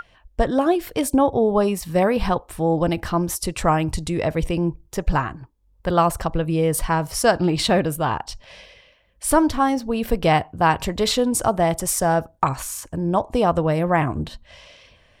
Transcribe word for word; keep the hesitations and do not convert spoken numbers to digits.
But life is not always very helpful when it comes to trying to do everything to plan. The last couple of years have certainly showed us that. Sometimes we forget that traditions are there to serve us and not the other way around.